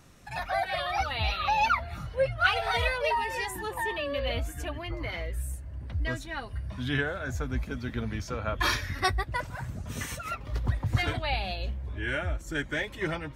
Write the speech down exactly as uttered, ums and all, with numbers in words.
No way. I literally was just listening to this to win this. No Listen, joke. Did you hear it? I said the kids are going to be so happy. No way. Yeah. Say thank you, one hundred